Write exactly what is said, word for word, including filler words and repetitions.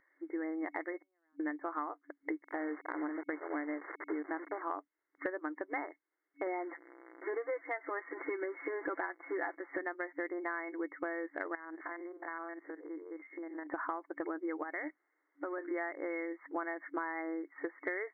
doing everything around mental health because I wanted to bring awareness to mental health for the month of May. And if you didn't get a chance to listen to, make sure you go back to episode number thirty-nine, which was around finding balance with A D H D and mental health with Olivia Wetter. Olivia is one of my sisters